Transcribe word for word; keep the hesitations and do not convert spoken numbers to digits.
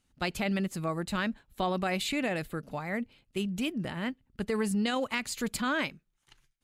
by ten minutes of overtime, followed by a shootout if required. They did that, but there was no extra time.